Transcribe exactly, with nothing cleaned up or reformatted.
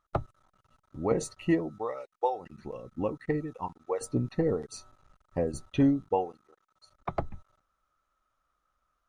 West Kilbride Bowling Club, located on Weston Terrace, has two bowling greens.